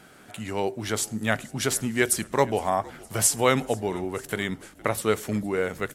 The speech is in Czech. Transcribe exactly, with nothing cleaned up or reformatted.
úžasný, nějaký úžasný věci pro Boha ve svém oboru, ve kterým pracuje, funguje, ve